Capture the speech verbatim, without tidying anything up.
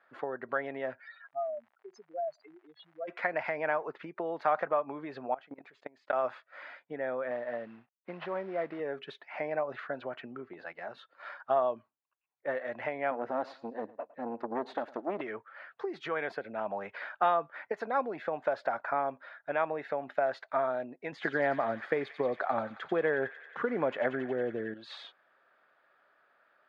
Looking forward to bringing you. Um, it's a blast. If you like kind of hanging out with people, talking about movies and watching interesting stuff, you know, and, and enjoying the idea of just hanging out with friends watching movies, I guess, um, and, and hanging out with us and, and, and the weird stuff that we do, please join us at Anomaly. Um, it's anomaly film fest dot com, Anomaly Film Fest on Instagram, on Facebook, on Twitter, pretty much everywhere there's